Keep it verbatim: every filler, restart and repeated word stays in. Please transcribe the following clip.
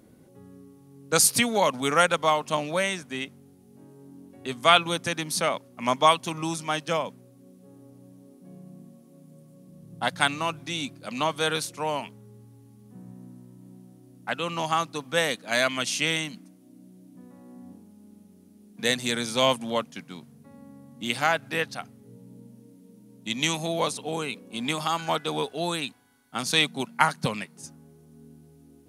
The steward we read about on Wednesday evaluated himself. I'm about to lose my job. I cannot dig. I'm not very strong. I don't know how to beg. I am ashamed. Then he resolved what to do. He had data. He knew who was owing. He knew how much they were owing. And so he could act on it.